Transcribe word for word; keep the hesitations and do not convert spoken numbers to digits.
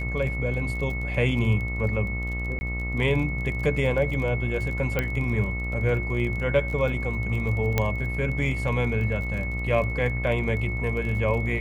Work life balance तो है ही नहीं। मतलब मेन दिक्कत ये है ना कि मैं तो जैसे कंसल्टिंग में हूँ, अगर कोई प्रोडक्ट वाली कंपनी में हो वहाँ पे फिर भी समय मिल जाता है कि आपका एक टाइम है कि इतने बजे जाओगे